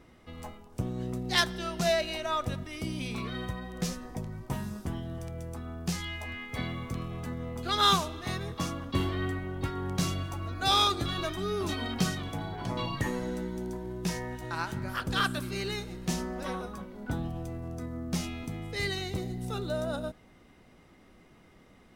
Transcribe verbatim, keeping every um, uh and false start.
That's the way it ought to be. Come on, baby. I know you're in the mood. I got, I got the feeling, uh, feeling for love.